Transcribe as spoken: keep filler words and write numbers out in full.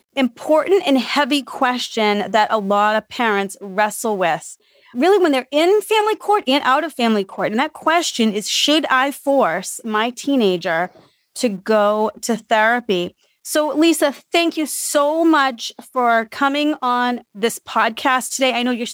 important and heavy question that a lot of parents wrestle with, really when they're in family court and out of family court. And that question is, should I force my teenager to go to therapy? So, Lisa, thank you so much for coming on this podcast today. I know you're